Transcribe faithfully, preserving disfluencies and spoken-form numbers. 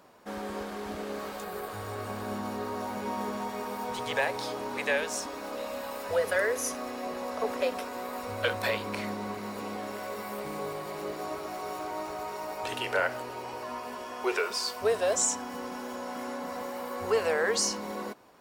Piggyback, withers. Withers, opaque. Opaque. Piggyback. Withers. Withers. Withers.